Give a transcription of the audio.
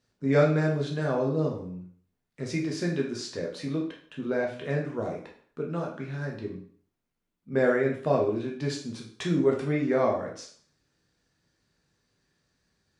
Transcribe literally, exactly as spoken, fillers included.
The young man was now alone. As he descended the steps, he looked to left and right, but not behind him. Marian followed at a distance of two or three yards.